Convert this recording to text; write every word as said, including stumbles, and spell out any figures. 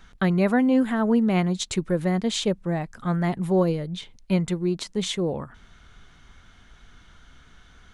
I never knew how we managed to prevent a shipwreck on that voyage and to reach the shore.